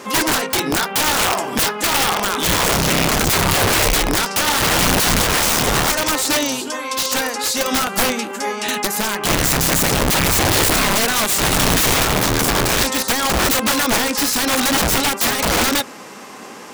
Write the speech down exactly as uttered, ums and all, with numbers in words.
You might get knocked down, knocked down. You might get knocked down. Out of my sleep, stretch on my feet. That's how I get it. And I'm sleep. Just down when I'm anxious, ain't no limit till I tank.